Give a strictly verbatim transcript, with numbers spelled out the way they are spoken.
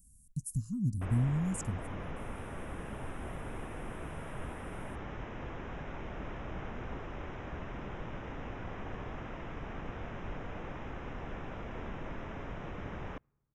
It's the holiday they were asking for.